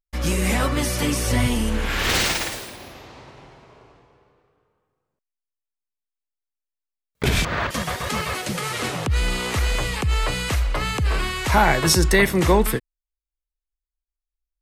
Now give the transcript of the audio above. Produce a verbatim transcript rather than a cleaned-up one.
You help me stay sane. Hi, this is Dave from Goldfish.